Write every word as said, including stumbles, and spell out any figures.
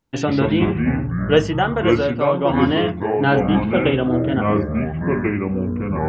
نشان دادیم، رسیدن به رضایت آگاهانه نزدیک به غیرممکن است.